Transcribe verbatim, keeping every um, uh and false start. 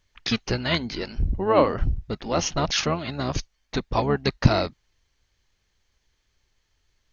Kitten engine roared, but was not strong enough to power the cab.